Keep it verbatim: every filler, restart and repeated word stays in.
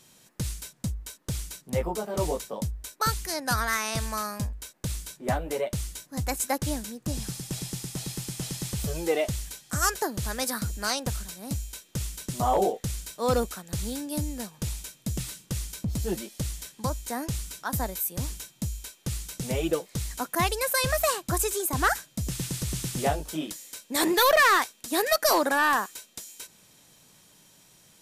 猫型ロボット。僕ドラえもん。ヤンデレ。私だけを見てよ。ツンデレ。あんたのためじゃないんだからね。魔王。愚かな人間だわね。執事。坊ちゃん、朝ですよ。メイド。お帰りなさいませ、ご主人様。ヤンキー。なんだおら、やんのかおら。